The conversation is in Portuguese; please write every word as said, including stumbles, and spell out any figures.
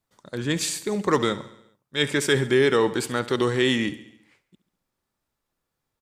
A gente tem um problema. Meio que esse herdeiro, esse método rei